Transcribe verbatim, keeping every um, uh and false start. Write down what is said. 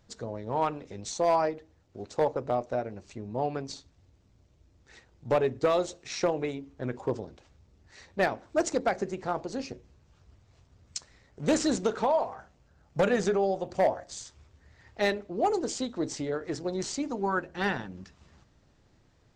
going on inside. We'll talk about that in a few moments. But it does show me an equivalent. Now, let's get back to decomposition. This is the car, but is it all the parts? And one of the secrets here is when you see the word and,